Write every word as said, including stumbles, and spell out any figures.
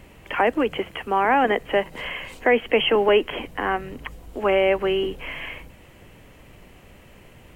October, which is tomorrow, and it's a very special week um, where we